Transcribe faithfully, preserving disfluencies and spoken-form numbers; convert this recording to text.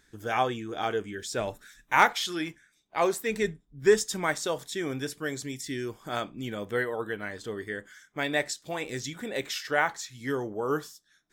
value out of yourself. Actually, I was thinking this to myself too, and this brings me to, um, you know, very organized over here. My next point is you can extract your worth